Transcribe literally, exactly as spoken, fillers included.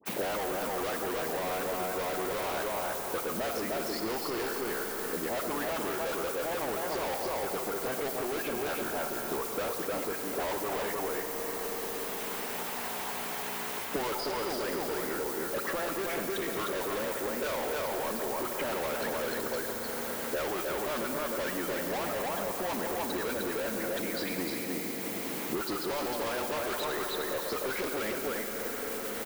Channel directly line driver drive, but the message is still clear. And you have to remember that the panel itself is a potential collision hazard, so it's best to keep out of the way. For a single lane failure, a transition taper of left lane L one with channelizing license. That was determined by using one of formula given to the N B T C D. This is followed by a buffer space of sufficient length